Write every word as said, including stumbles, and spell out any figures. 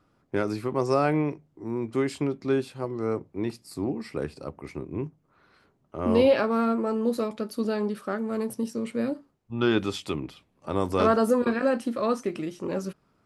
Ja, also ich würde mal sagen, m, durchschnittlich haben wir nicht so schlecht abgeschnitten. Ähm, Nee, aber man muss auch dazu sagen, die Fragen waren jetzt nicht so schwer. Nee, das stimmt. Aber Andererseits, da sind wir relativ ausgeglichen. Also